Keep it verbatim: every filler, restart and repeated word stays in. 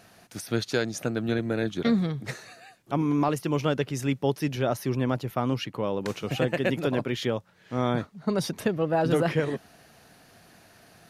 Tu sme ešte ani snad neměli manažera. Mm-hmm. A mali ste možno aj taký zlý pocit, že asi už nemáte fanúšikov, alebo čo? Však keď nikto no. neprišiel. Aj. No, že to je blbé, že za...